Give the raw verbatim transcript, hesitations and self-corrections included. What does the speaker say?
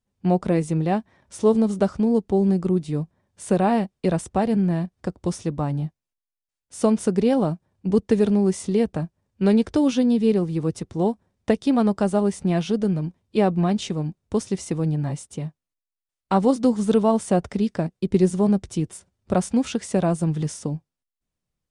Мокрая земля словно вздохнула полной грудью, сырая и распаренная, как после бани. Солнце грело, будто вернулось лето, но никто уже не верил в его тепло, таким оно казалось неожиданным и обманчивым после всего ненастья. А воздух взрывался от крика и перезвона птиц, проснувшихся разом в лесу.